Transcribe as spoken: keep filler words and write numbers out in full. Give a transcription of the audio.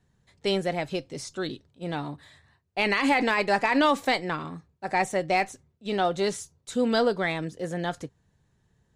things that have hit the street, you know. And I had no idea. Like, I know fentanyl. Like I said, that's, you know, just two milligrams is enough to